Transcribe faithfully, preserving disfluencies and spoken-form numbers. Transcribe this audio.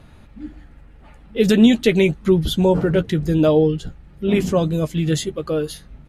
If the new technique proves more productive than the old, leapfrogging of leadership occurs.